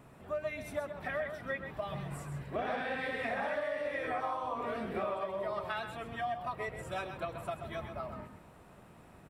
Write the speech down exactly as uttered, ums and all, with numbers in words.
Valencia Perich rig bums. Hey, hey, roll and go. Take your hands from your pockets and don't suck your thumb.